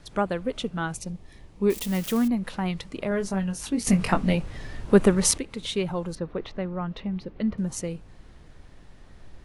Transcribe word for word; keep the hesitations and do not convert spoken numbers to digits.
His brother Richard Marsden worked in a joint-in claim to the Arizona Sluicing Company, with the respected shareholders of which they were on terms of intimacy.